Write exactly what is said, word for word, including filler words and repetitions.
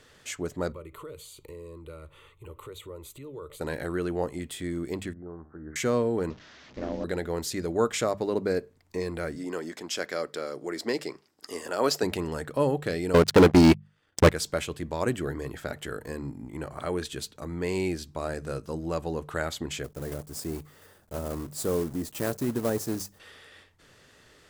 with my buddy Chris, and uh, you know, Chris runs Steelworks, and I, I really want you to interview him for your show, and you know, we're going to go and see the workshop a little bit, and uh, you know, you can check out uh, what he's making. And I was thinking like, oh, okay, you know, it's going to be like a specialty body jewelry manufacturer, and you know, I was just amazed by the the level of craftsmanship that I got to see. Um, so these chastity devices,